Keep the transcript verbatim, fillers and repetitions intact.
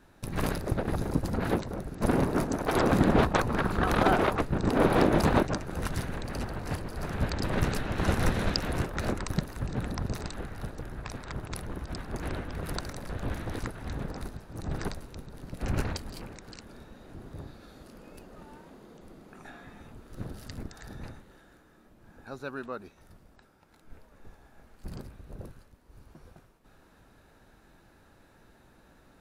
How's everybody?